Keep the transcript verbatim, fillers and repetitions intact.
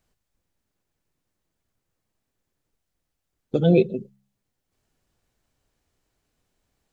करेंगे।